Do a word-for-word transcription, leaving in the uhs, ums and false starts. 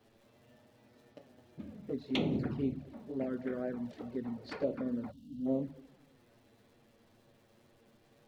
It's used to keep larger items from getting stuck on the ground.